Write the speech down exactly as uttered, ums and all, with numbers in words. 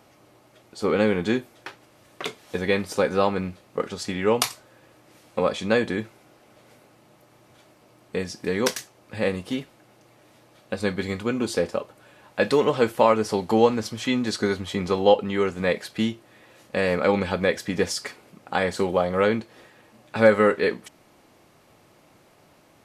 So what we're now going to do is again select the Xamarin Virtual C D ROM, and what I should now do is, there you go, hit any key. It's now booting into Windows setup. I don't know how far this will go on this machine, just because this machine's a lot newer than X P. Um, I only had an X P disk I S O lying around. However, it